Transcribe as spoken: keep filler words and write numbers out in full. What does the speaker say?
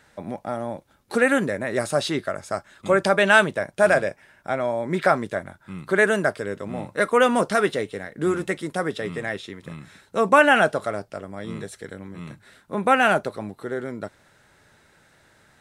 もうあのくれるんだよね、優しいからさ、これ食べなみたいな、ただで、うん、あのみかんみたいな、うん、くれるんだけれども、うん、いやこれはもう食べちゃいけない、ルール的に食べちゃいけないし、うん、みたいな、うん、バナナとかだったらまあいいんですけれども、うん、みたいな、バナナとかもくれるんだ。